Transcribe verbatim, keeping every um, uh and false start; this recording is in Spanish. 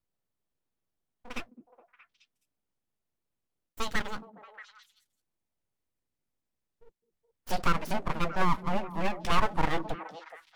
Sí, claro que sí, por ejemplo, hoy, hoy claro, correcto.